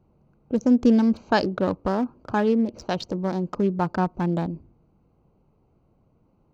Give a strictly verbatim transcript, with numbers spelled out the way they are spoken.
Chrysanthemum Fried Grouper Curry Mixed Vegetable and Kuih Bakar Pandan